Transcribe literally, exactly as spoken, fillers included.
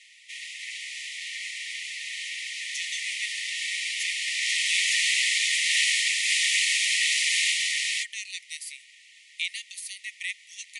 ਲੱਗਦੇ ਸੀ। ਇਹਨਾਂ ਬੱਸਾਂ ਦੇ ਬ੍ਰੇਕ ਬਹੁਤ